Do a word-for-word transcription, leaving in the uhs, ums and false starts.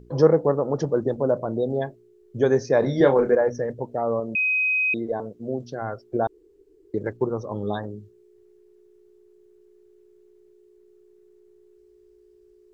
yo recuerdo mucho por el tiempo de la pandemia, yo desearía volver a esa época donde había muchas clases y recursos online.